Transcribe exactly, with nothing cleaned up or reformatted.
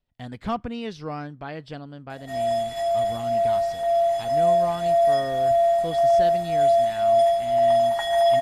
And the company is run by a gentleman by the name of Ronnie Gossett. I've known Ronnie for close to seven years now, and in